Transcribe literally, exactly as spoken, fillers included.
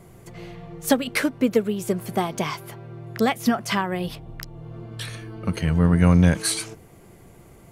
so it could be the reason for their death. Let's not tarry. Okay, where are we going next?